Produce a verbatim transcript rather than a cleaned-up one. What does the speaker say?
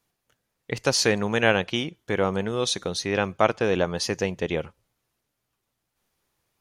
Estas se enumeran aquí, pero a menudo se consideran parte de la meseta interior.